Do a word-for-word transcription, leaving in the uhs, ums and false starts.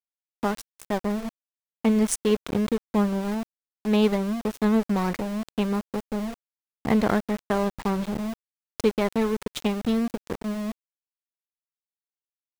crossed Severn, and escaped into Cornwall. Mabon, the son of Modron, came up with him, and Arthur fell upon him, together with the champions of Britain.